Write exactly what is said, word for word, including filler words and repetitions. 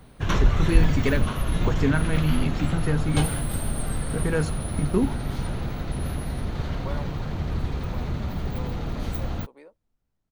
Es posible ni siquiera cuestionarme mi existencia, así que prefiero eso. ¿Y tú?